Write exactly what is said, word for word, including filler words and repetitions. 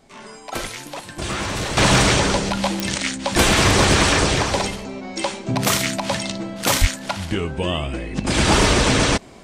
Divine.